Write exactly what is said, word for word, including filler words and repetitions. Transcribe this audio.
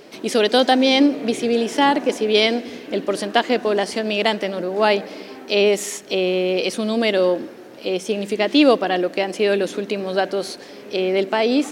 Y sobre todo también visibilizar que si bien el porcentaje de población migrante en Uruguay es, eh, es un número eh, significativo para lo que han sido los últimos datos eh, del país,